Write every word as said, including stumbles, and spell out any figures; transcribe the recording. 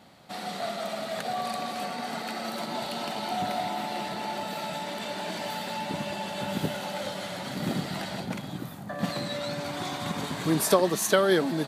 We installed a stereo in the